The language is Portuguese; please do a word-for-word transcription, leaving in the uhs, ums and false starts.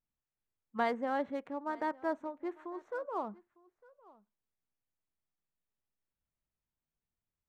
Mas eu achei que é uma adaptação que funcionou.